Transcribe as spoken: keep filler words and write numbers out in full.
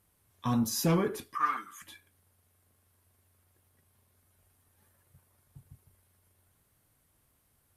And so it proved.